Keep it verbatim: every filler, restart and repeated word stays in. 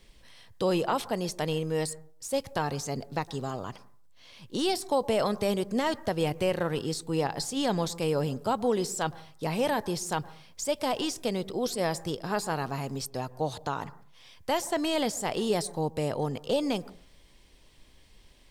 toi Afganistaniin myös sektaarisen väkivallan. I S K P on tehnyt näyttäviä terrori-iskuja siia-moskeijoihin Kabulissa ja Heratissa sekä iskenyt useasti Hazara-vähemmistöä kohtaan. Tässä mielessä I S K P on ennen